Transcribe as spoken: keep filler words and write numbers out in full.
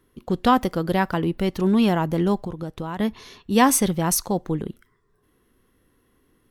Cu toate că greaca lui Petru nu era deloc curgătoare, ea servea scopului.